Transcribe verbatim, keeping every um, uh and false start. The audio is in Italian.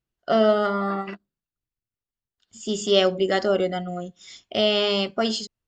Eh, sì, sì, è obbligatorio da noi. E poi ci sono